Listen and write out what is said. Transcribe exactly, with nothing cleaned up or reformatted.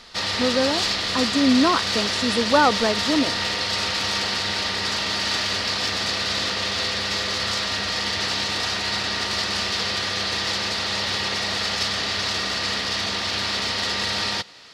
Marilla, I do not think she's a well-bred woman.